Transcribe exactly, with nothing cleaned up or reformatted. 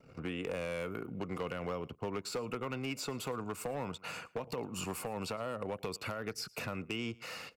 be uh, wouldn't go down well with the public. So they're going to need some sort of reforms. What those reforms are, or what those targets can be,